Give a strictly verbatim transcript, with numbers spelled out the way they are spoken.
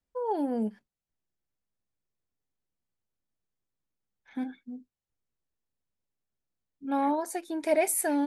Hum, Nossa, que interessante.